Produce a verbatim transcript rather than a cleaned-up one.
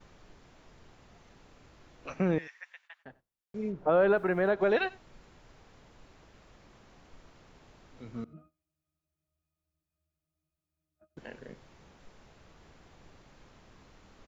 A ver, la primera, ¿cuál era? Ujú.